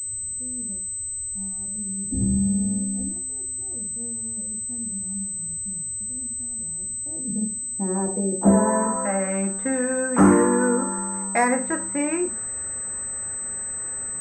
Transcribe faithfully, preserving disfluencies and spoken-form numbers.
So you go, happy birthday. And that first note of burr is kind of a non-harmonic note. So it doesn't sound right. But you go, happy birthday to you. And it's just, see,